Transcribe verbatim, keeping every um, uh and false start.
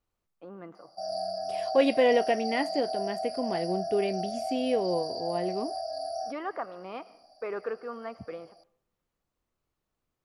inmenso. Oye, ¿pero lo caminaste o tomaste como algún tour en bici o o algo? Yo lo caminé, pero creo que una experiencia